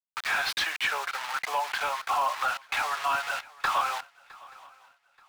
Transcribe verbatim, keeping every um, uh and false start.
has two children with long-term partner Carolina Kyle.